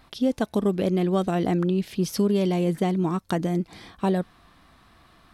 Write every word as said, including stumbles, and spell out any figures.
تقر بأن الوضع الأمني في سوريا لا يزال معقدا على